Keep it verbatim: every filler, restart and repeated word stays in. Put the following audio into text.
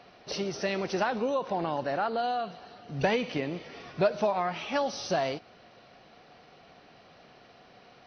cheese sandwiches. I grew up on all that. I love bacon, but for our health's sake,